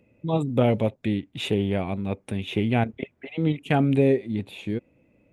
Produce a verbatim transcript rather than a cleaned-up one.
İnanılmaz berbat bir şey ya anlattığın şey. Yani be- benim ülkemde yetişiyor.